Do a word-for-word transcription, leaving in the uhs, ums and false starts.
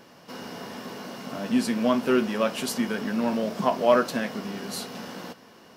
uh, using one-third the electricity that your normal hot water tank would use.